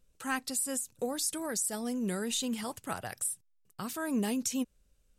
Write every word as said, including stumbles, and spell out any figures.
practices, or stores selling nourishing health products. Offering nineteen